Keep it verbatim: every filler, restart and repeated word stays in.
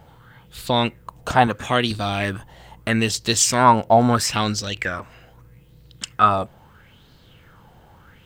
funk kind of party vibe, and this this song almost sounds like a uh